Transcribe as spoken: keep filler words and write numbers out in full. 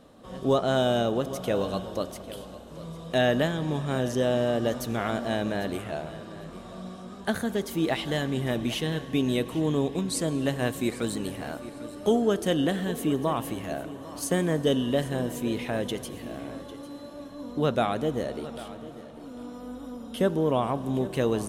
وآوتك وغطتك، آلامها زالت مع آمالها. أخذت في أحلامها بشاب يكون أنسا لها في حزنها، قوة لها في ضعفها، سندا لها في حاجتها. وبعد ذلك كبر عظمك وازداد